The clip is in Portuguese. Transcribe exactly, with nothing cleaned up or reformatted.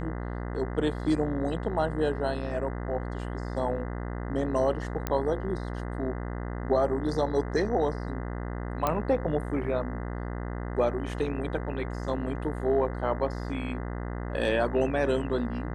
eu prefiro muito mais viajar em aeroportos que são menores por causa disso. Tipo, Guarulhos é o meu terror, assim. Mas não tem como fugir. Guarulhos tem muita conexão, muito voo, acaba se é, aglomerando ali.